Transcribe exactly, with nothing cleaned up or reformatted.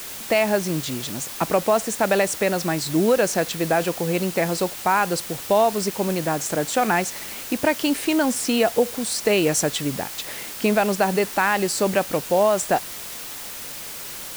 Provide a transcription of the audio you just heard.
Terras indígenas. A proposta estabelece penas mais duras se a atividade ocorrer em terras ocupadas por povos e comunidades tradicionais e para quem financia ou custeia essa atividade. Quem vai nos dar detalhes sobre a proposta